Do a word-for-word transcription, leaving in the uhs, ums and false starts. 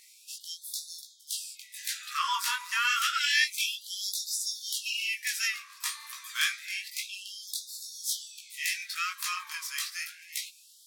Wenn ich dich jeden Tag vermisse ich dich.